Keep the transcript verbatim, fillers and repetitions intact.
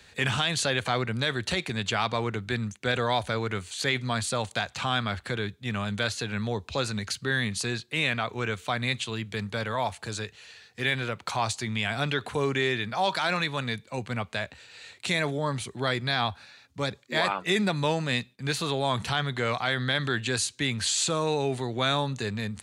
In hindsight, if I would have never taken the job, I would have been better off. I would have saved myself that time. I could have, you know, invested in more pleasant experiences, and I would have financially been better off because it, it ended up costing me. I underquoted and all. I don't even want to open up that can of worms right now. But wow. at, in the moment, and this was a long time ago, I remember just being so overwhelmed and, and